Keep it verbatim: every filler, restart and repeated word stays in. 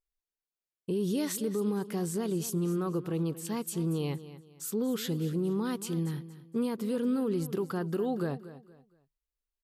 И если бы мы оказались немного проницательнее, слушали внимательно, не отвернулись друг от друга,